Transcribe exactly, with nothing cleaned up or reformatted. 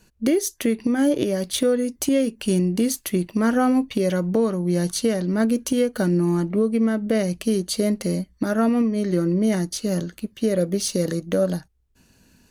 Distrikt ma i Acholi tye i kin distrikt maromo pyera aboro wi acel ma gitye ka nwang'o adwogi maber ki i cente maromo milion mia acel ki pyera abicel i dola.